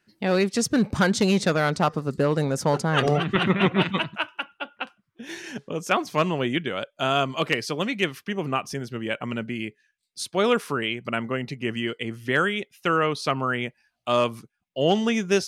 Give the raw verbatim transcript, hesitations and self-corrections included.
Yeah, we've just been punching each other on top of a building this whole time. Well, it sounds fun the way you do it. Um, okay, so let me give, people who have not seen this movie yet, I'm going to be spoiler free, but I'm going to give you a very thorough summary of only this